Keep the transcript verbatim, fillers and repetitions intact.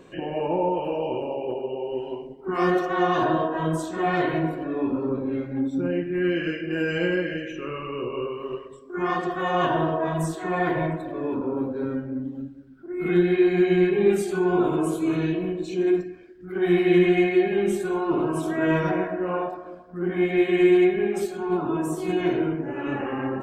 Oh, grant help and strength to him. Saint Ignatius, grant help and strength to him. Christus vincit, Christus regnat, Christus imperat,